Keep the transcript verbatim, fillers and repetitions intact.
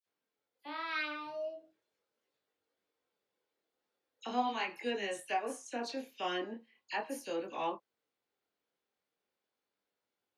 Oh my goodness, that was such a fun episode of all